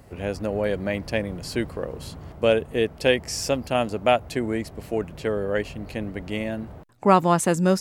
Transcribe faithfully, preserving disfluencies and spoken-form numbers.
It has no way of maintaining the sucrose, but it takes sometimes about two weeks before deterioration can begin. Gravois says most